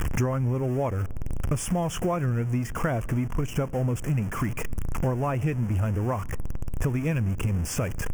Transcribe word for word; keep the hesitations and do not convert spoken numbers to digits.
drawing little water. A small squadron of these craft could be pushed up almost any creek, or lie hidden behind a rock, till the enemy came in sight.